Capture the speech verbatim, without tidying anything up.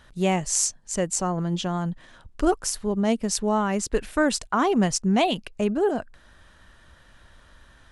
"Yes," said Solomon John, "books will make us wise, but first I must make a book."